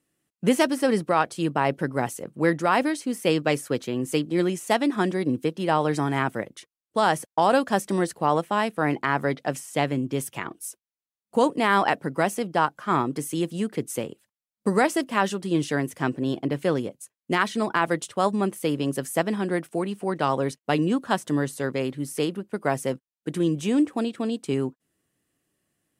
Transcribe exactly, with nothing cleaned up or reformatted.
This episode is brought to you by Progressive, where drivers who save by switching save nearly seven hundred fifty dollars on average. Plus, auto customers qualify for an average of seven discounts. Quote now at progressive dot com to see if you could save. Progressive Casualty Insurance Company and Affiliates. National average twelve-month savings of seven hundred forty-four dollars by new customers surveyed who saved with Progressive between June twenty twenty-two